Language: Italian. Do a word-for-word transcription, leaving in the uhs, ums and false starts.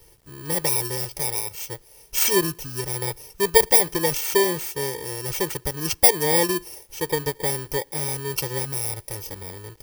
ma Bella e Alcaraz si ritirano. Importante l'assenza, l'assenza per gli spagnoli, secondo quanto ha annunciato da Mertens.